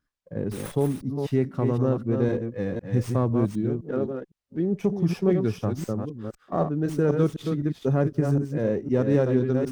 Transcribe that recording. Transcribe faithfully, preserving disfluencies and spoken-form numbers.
E, son ikiye kalana böyle e, hesabı ödüyor. Yani ben- benim çok hoşuma gidiyor şahsen bu. Abi mesela dört kişi gidip de herkesin e, yarı yarıya ödemesi